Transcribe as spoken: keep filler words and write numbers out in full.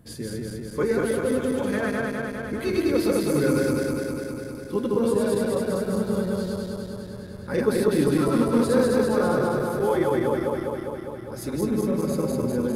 Foi absolutamente correto. E o que que você faz? Todo o processo. Aí você diz, o processo é demorado. Foi, foi, foi. A segunda informação